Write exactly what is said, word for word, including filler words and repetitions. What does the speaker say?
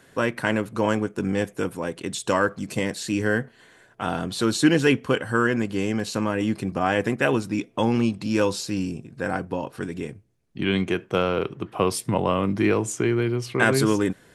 like kind of going with the myth of like it's dark, you can't see her. Um, so as soon as they put her in the game as somebody you can buy, I think that was the only D L C that I bought for the game. You didn't get the the Post Malone D L C they just released? Absolutely